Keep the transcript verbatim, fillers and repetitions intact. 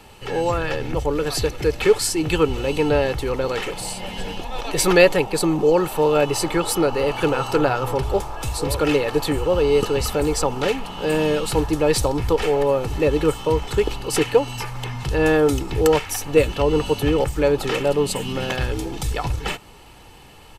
Og vi holder rett og slett et kurs i grunnleggende turlederkurs. Det som vi tenker som mål for disse kursene, det er primært å lære folk opp som skal lede turer i turistforeningssammenheng, sånn at de blir i stand til å lede grupper trygt og sikkert, og at deltakerne på tur opplever turlederen som, ja,